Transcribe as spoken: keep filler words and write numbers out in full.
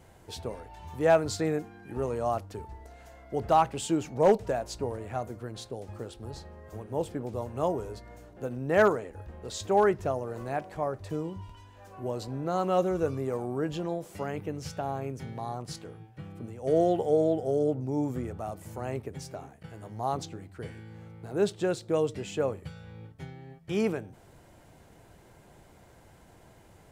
story. If you haven't seen it, you really ought to. Well, Doctor Seuss wrote that story, How the Grinch Stole Christmas. And what most people don't know is the narrator, the storyteller in that cartoon was none other than the original Frankenstein's monster from the old, old, old movie about Frankenstein and the monster he created. Now this just goes to show you, even